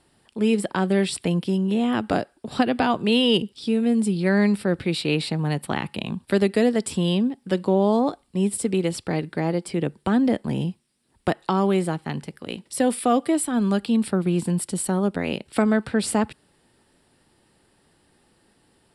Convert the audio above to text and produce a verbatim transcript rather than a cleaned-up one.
leaves others thinking, yeah, but what about me? Humans yearn for appreciation when it's lacking. For the good of the team, the goal needs to be to spread gratitude abundantly, but always authentically. So focus on looking for reasons to celebrate. From a perception